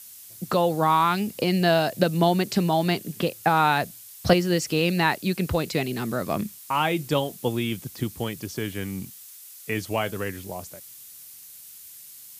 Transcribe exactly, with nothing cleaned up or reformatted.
go wrong in the, the moment-to-moment uh, plays of this game that you can point to any number of them. I don't believe the two-point decision is why the Raiders lost that.